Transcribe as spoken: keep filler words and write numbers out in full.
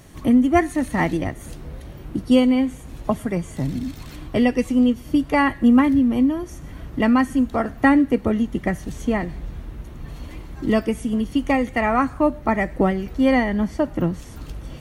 en diversas áreas y quienes ofrecen, en lo que significa ni más ni menos la más importante política social, lo que significa el trabajo para cualquiera de nosotros,